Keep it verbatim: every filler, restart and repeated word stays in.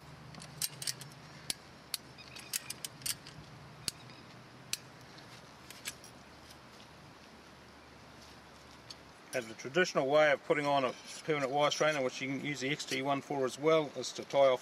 As the traditional way of putting on a permanent wire strainer, which you can use the X T one for as well, is to tie off